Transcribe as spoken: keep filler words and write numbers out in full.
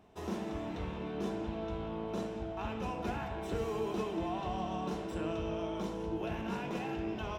I go back to the water when I get no